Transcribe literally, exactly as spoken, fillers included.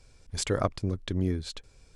Mister Upton looked amused.